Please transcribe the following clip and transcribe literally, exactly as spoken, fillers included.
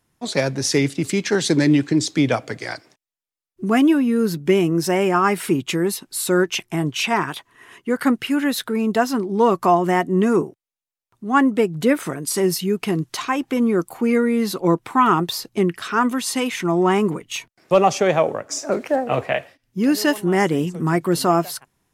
add the safety features, and then you can speed up again. When you use Bing's A I features, search and chat, your computer screen doesn't look all that new. One big difference is you can type in your queries or prompts in conversational language. But I'll show you how it works. Okay. Okay. Yusuf Mehdi, Microsoft's